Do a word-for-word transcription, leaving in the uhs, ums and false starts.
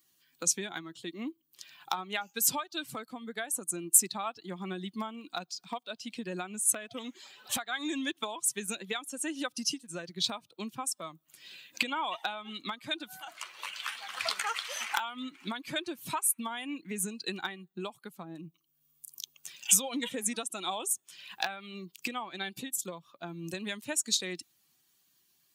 dass wir einmal klicken. Ähm, ja, bis heute vollkommen begeistert sind. Zitat Johanna Liebmann, Hauptartikel der Landeszeitung, vergangenen Mittwochs. Wir, wir haben es tatsächlich auf die Titelseite geschafft. Unfassbar. Genau, ähm, man könnte... ähm, man könnte fast meinen, wir sind in ein Loch gefallen. So ungefähr sieht das dann aus. Ähm, genau, in ein Pilzloch. Ähm, denn wir haben festgestellt,